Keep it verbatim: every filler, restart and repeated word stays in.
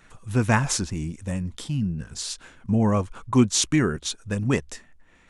vivacity than keenness, more of good spirits than wit.